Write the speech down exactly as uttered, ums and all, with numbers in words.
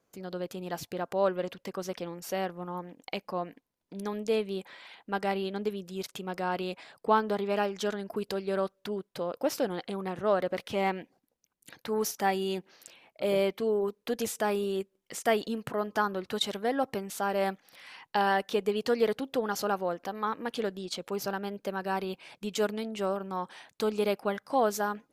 dove tieni l'aspirapolvere, tutte cose che non servono. Ecco, non devi magari, non devi dirti magari quando arriverà il giorno in cui toglierò tutto. Questo è un, è un errore perché tu stai, eh, tu, tu ti stai, stai improntando il tuo cervello a pensare eh, che devi togliere tutto una sola volta, ma, ma chi lo dice? Puoi solamente magari di giorno in giorno togliere qualcosa